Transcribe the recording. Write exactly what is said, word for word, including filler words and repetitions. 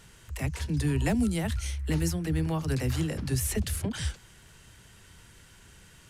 de Lamounière, la maison des mémoires de la ville de Sept-Fonds.